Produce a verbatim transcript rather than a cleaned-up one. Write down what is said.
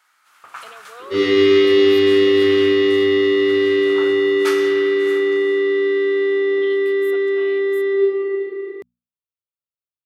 In a world